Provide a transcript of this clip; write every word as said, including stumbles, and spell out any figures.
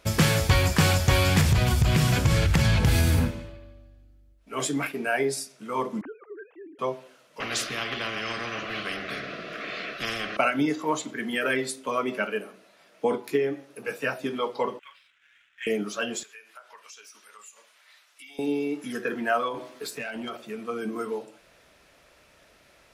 No os imagináis lo orgulloso con este Águila de Oro dos mil veinte. Eh, para mí es como si premiarais toda mi carrera, porque empecé haciendo cortos en los años setenta, cortos en Super Oso, y, y he terminado este año haciendo de nuevo